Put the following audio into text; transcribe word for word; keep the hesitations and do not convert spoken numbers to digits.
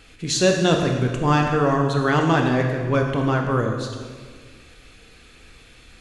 She said nothing, but twined her arms around my neck and wept on my breast.